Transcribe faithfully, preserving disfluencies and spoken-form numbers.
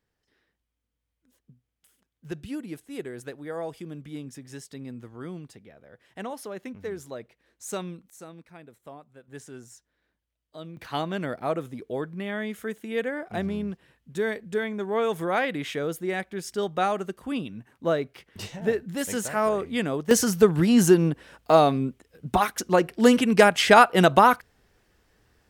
the beauty of theater is that we are all human beings existing in the room together. And also I think mm-hmm. there's like some some kind of thought that this is uncommon or out of the ordinary for theater. Mm-hmm. I mean, dur- during the Royal Variety shows, the actors still bow to the Queen. Like, yeah, th- this exactly. is how, you know, this is the reason um, box like Lincoln got shot in a box.